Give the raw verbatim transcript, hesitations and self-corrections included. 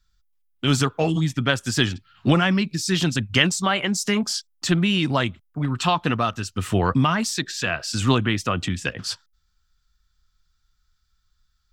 Those are always the best decisions. When I make decisions against my instincts, to me, like we were talking about this before, my success is really based on two things.